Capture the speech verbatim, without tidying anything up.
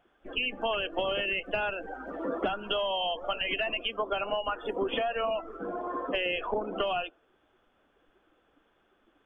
Equipo de poder estar dando con el gran equipo que armó Maxi Puyaro eh, junto al